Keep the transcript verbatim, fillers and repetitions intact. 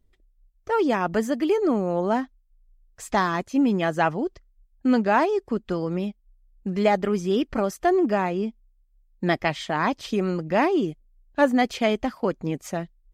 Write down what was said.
то я бы заглянула. Кстати, меня зовут Нгаи Кутуми. Для друзей просто Нгаи. На кошачьем Нгаи означает охотница.